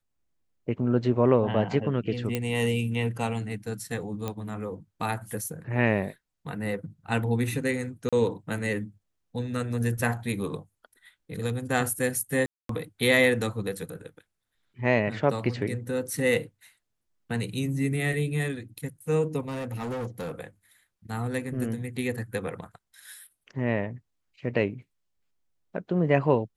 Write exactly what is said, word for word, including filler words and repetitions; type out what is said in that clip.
Technology বলো বা হ্যাঁ, যে আর কোনো কিছু। ইঞ্জিনিয়ারিং এর কারণে তো হচ্ছে উদ্ভাবন আরো বাড়তেছে। হ্যাঁ, মানে আর ভবিষ্যতে কিন্তু মানে অন্যান্য যে চাকরিগুলো, এগুলো কিন্তু আস্তে আস্তে এআই এর দখলে চলে যাবে। হ্যাঁ, আহ, তখন সবকিছুই। কিন্তু হচ্ছে মানে ইঞ্জিনিয়ারিং এর ক্ষেত্রেও তোমার ভালো হতে হবে, না হলে কিন্তু হুম। তুমি টিকে থাকতে পারবে না। হ্যাঁ, সেটাই। আর তুমি দেখো,